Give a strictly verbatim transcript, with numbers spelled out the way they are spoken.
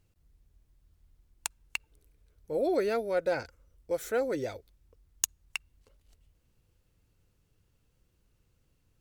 Wɔwɔ yawoɔ da a, wɔfrɛ wo yaw.